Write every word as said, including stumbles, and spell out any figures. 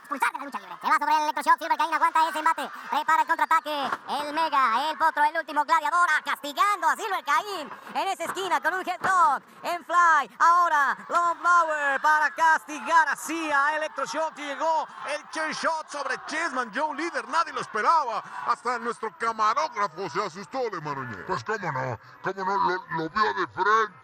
Expulsar de la lucha libre. Se va sobre el electroshock. Silver Caín aguanta ese embate. Prepara el contraataque. El Mega, el Potro, el último gladiador. Castigando a Silver Caín en esa esquina con un headlock. En Fly. Ahora Lone Flower para castigar así a Electroshock. Llegó el chair shot sobre Chessman. Joe Líder. Nadie lo esperaba. Hasta nuestro camarógrafo se asustó de Maruñez. Pues cómo no. Cómo no. Lo, lo vio de frente.